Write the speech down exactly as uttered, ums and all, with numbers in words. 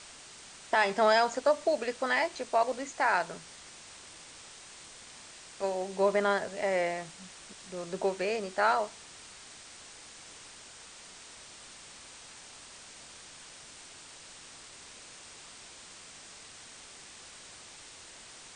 Tá, então é um setor público, né? Tipo algo do Estado. Ou governo, é, do, do governo e tal.